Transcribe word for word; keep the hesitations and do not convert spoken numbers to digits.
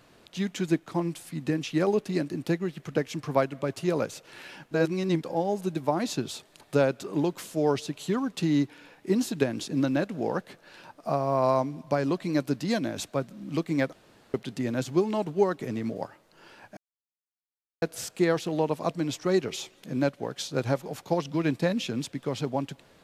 due to the confidentiality and integrity protection provided by T L S. That means all the devices that look for security incidents in the network um, by looking at the D N S, by looking at the D N S, will not work anymore. That scares a lot of administrators in networks that have, of course, good intentions because they want to